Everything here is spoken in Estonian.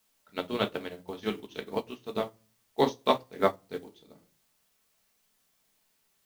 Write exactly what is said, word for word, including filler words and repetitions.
kuna tunnetamine koos julgusega otsustada, koos tahtega tegutseda.